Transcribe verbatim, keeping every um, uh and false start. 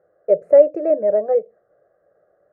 വെബ്സൈറ്റിലെ നിറങ്ങൾ